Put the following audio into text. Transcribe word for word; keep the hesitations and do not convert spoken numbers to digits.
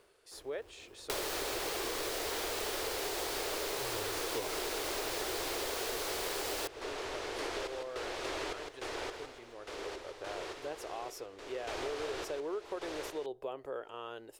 switch. So cool. That's awesome. Yeah, we're really excited. We're recording this little bumper on